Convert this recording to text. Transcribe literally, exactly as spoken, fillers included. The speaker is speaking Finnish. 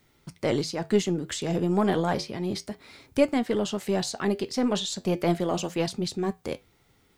periaatteellisia kysymyksiä, hyvin monenlaisia niistä. Tieteen filosofiassa, ainakin semmoisessa tieteen filosofiassa, missä mä te,